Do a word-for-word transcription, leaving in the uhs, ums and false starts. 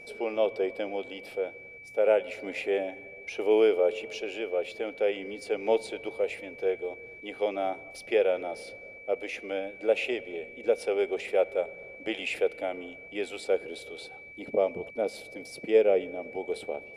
wspólnotę i tę modlitwę staraliśmy się przywoływać i przeżywać tę tajemnicę mocy Ducha Świętego. Niech ona wspiera nas, abyśmy dla siebie i dla całego świata byli świadkami Jezusa Chrystusa. Niech Pan Bóg nas w tym wspiera i nam błogosławi.